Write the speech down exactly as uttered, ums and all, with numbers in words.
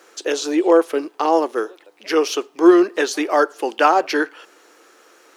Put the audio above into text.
as the orphan Oliver, Joseph Brune as the artful Dodger,